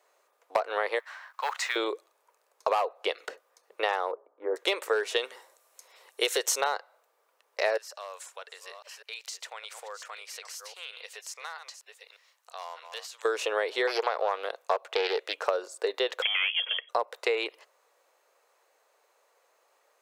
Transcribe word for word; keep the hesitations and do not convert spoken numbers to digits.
button right here, go to About GIMP. Now, your GIMP version, if it's not as of, what is it, eight twenty-four twenty sixteen, if it's not um, this version right here, you might want to update it because they did update